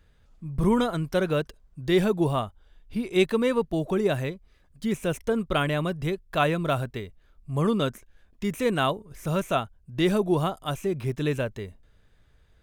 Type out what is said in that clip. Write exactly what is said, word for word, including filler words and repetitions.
भ्रूण अंतर्गत देहगुहा ही एकमेव पोकळी आहे जी सस्तन प्राण्यामध्ये कायम राहते, म्हणूनच तिचे नाव सहसा देहगुहा असे घेतले जाते.